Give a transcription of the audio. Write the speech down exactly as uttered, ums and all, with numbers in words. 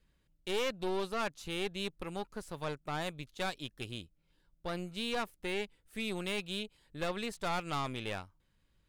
एह् दो ज्हार छे दी प्रमुख सफलताएं बिच्चा इक ही, पं'जी हफ्ते फ्ही उ'नें गी लवली स्टार नाम मिलेआ।